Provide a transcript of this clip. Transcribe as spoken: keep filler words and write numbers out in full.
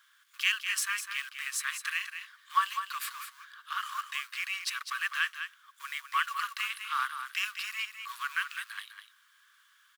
ᱜᱮᱞ ᱜᱮᱥᱟᱭ ᱜᱮᱞ ᱯᱮ ᱥᱟᱹᱦᱤᱛ ᱨᱮ ᱢᱟᱞᱤᱠ ᱠᱟᱯᱷᱩᱨ ᱟᱨᱦᱚᱸ ᱫᱮᱣᱜᱤᱨᱤ ᱡᱟᱨᱯᱟ ᱞᱮᱫᱟᱭ, ᱩᱱᱤ ᱯᱟᱸᱰᱩ ᱠᱟᱛᱮ ᱟᱨ ᱫᱮᱣᱜᱤᱨᱤ ᱜᱚᱵᱷᱚᱨᱱᱚᱨ ᱞᱮᱱᱟᱭ।